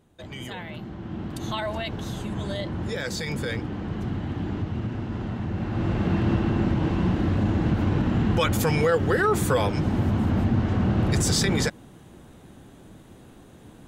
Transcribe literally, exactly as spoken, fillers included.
New York. Sorry. Harwick, Hewlett. Yeah, same thing. But from where we're from, it's the same exact.